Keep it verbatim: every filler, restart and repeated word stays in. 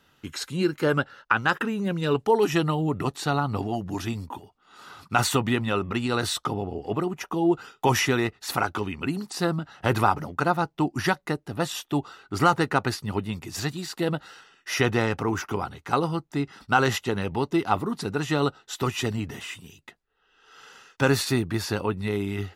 i k skírkem a na klíně měl položenou docela novou buřinku. Na sobě měl brýle s kovovou obroučkou, košili s frakovým límcem, hedvábnou kravatu, žaket, vestu, zlaté kapesní hodinky s řetízkem, šedé proužkované kalhoty, naleštěné boty a v ruce držel stočený deštník. Percy by se od něj